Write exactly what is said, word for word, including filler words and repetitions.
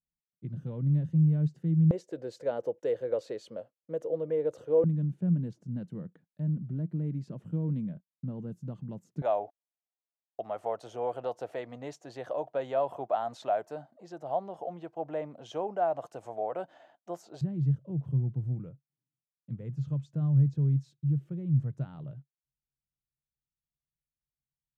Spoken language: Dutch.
In Groningen gingen juist feministen de straat op tegen racisme, met onder meer het Groningen Feminist Network en Black Ladies of Groningen, meldde het dagblad Trouw. Om ervoor te zorgen dat de feministen zich ook bij jouw groep aansluiten, is het handig om je probleem zodanig te verwoorden dat zij zich ook geroepen voelen. In wetenschapstaal heet zoiets je frame vertalen.